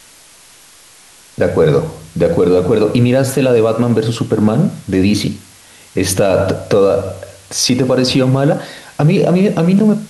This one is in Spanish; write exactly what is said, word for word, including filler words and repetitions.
De acuerdo, de acuerdo, de acuerdo. ¿Y miraste la de Batman versus Superman de D C? Está t- toda. ¿Sí te pareció mala? A mí, a mí, a mí no me